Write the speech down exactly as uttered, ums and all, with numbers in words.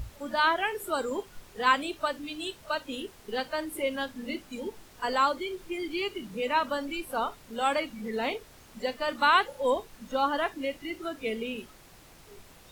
उदाहरण स्वरूप रानी पद्मिनीक पति रतन सेनक मृत्यु अलाउद्दीन खिलजीक घेराबंदी सँ लड़ैत भेलनि, जकर बाद ओ जौहरक नेतृत्व केलीह।